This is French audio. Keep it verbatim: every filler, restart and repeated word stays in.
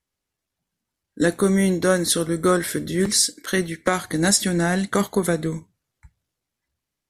La commune donne sur le golfe d'Oulx, près du parc national Corcovado.